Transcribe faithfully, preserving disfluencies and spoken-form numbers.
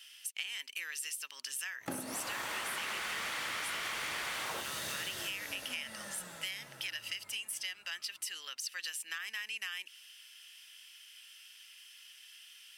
and irresistible desserts. Start by saving on body care and candles. Then get a fifteen-stem bunch of tulips for just nine ninety-nine.